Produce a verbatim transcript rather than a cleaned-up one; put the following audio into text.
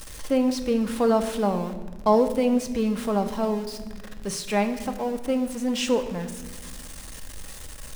things being full of flaw, all things being full of holes, the strength of all things is in shortness.